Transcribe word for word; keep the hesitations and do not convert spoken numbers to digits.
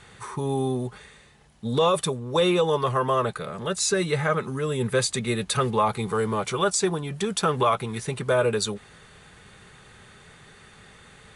who love to wail on the harmonica. And let's say you haven't really investigated tongue blocking very much, or let's say when you do tongue blocking, you think about it as a